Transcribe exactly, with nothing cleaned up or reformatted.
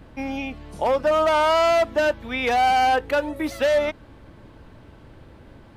All the love that we had can be saved.